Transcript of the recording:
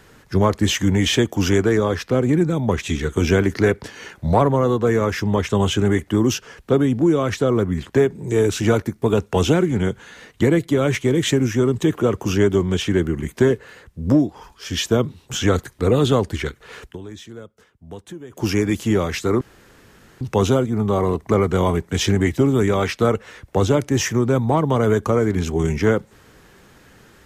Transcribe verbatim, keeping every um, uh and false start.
Cumartesi günü ise kuzeyde yağışlar yeniden başlayacak. Özellikle Marmara'da da yağışın başlamasını bekliyoruz. Tabii bu yağışlarla birlikte e, sıcaklık fakat pazar günü gerek yağış gerekse rüzgarın tekrar kuzeye dönmesiyle birlikte bu sistem sıcaklıkları azaltacak. Dolayısıyla batı ve kuzeydeki yağışların pazar gününde aralıklarla devam etmesini bekliyoruz ve yağışlar pazartesi günü de Marmara ve Karadeniz boyunca